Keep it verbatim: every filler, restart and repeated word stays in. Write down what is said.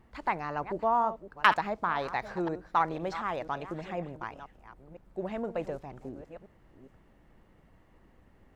ถ้าแต่งงานแล้วกูก็อาจจะให้ไปแต่คือตอนนี้ไม่ใช่อ่ะตอนนี้กูไม่ให้มึงไปกูไม่ให้มึงไปเจอแฟนกู